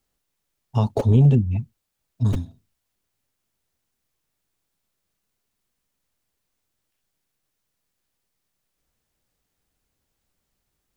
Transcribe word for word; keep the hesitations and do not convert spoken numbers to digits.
아, 공인됐네. 응.